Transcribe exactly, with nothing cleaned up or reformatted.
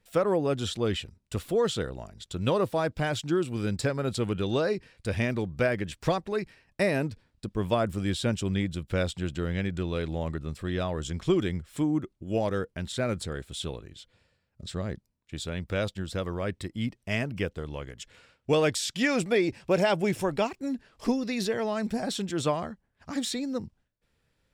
Federal legislation to force airlines to notify passengers within ten minutes of a delay, to handle baggage promptly, and to provide for the essential needs of passengers during any delay longer than three hours, including food, water, and sanitary facilities. That's right. She's saying passengers have a right to eat and get their luggage. Well, excuse me, but have we forgotten who these airline passengers are? I've seen them.